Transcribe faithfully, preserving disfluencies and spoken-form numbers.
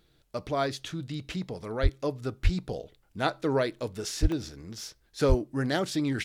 applies to the people, the right of the people, not the right of the citizens. So renouncing your